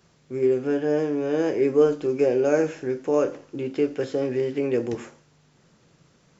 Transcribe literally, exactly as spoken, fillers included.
we were able to get live report detailed person visiting the booth